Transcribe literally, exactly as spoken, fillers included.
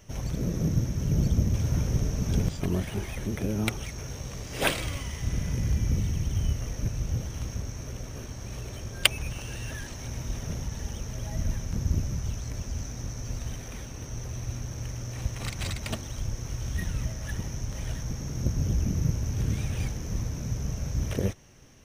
So much I can get off.